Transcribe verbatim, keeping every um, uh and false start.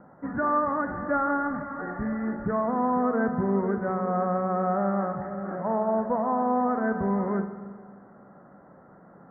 داشتم بیچاره بودم